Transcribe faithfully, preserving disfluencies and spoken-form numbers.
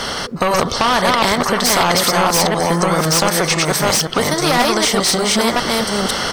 both applauded and criticized for how citizens and women's suffrage movement. Within the abolitionist movement,